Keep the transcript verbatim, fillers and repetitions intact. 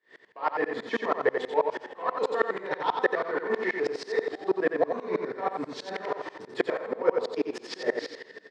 five days of supermarket baseball. Cardinals started to get a hot day up their win streak to six. They won the cup in the Central. It took out the Royals eight to six.